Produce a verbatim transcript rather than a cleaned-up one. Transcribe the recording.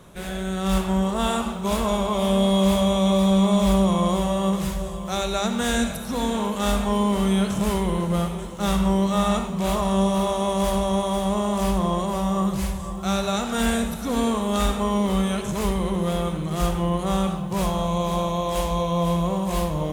امو عباس علمت کو عموی خوبم امو عباس علمت کو عموی خوبم امو عباس